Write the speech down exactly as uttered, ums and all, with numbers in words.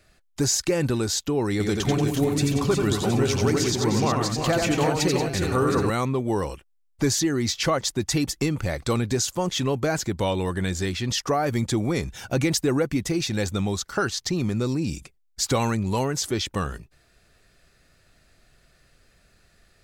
The scandalous story of the twenty fourteen Clippers owner's racist remarks captured on tape and heard around the world. The series charts the tape's impact on a dysfunctional basketball organization striving to win against their reputation as the most cursed team in the league. Starring Lawrence Fishburne.